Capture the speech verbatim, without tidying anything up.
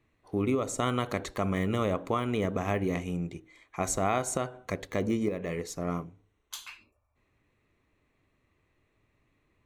Huliwa sana katika maeneo ya pwani ya Bahari ya Hindi, hasa hasa katika jiji la Dar es Salaam.